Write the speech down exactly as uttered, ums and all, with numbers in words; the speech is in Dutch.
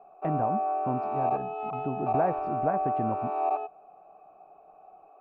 En dan? Want ja, het, het, blijft, het blijft dat je nog...